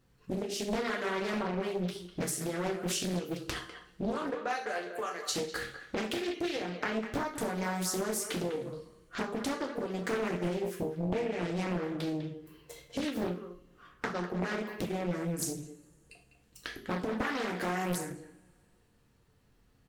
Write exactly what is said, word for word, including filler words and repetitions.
Nimeshindana na wanyama wengi na sijawahi kushinda vita. Ng'ombe bado alikuwa anacheka, lakini pia alipatwa na wasiwasi kidogo. Hakutaka kuonekana dhaifu mbele ya wanyama wengine, hivyo akakubali kupigana na nzi. Mapambano yakaanza.